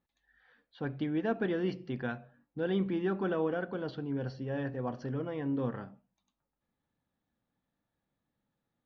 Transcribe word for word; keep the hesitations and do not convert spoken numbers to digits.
Su actividad periodística no le impidió colaborar con las universidades de Barcelona y Andorra.